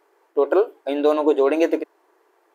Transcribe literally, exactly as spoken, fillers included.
total इन दोनों को जोड़ेंगे तो